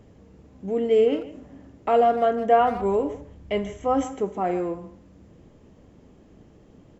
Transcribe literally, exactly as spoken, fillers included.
Boon Lay Allamanda Grove and First Toa Payoh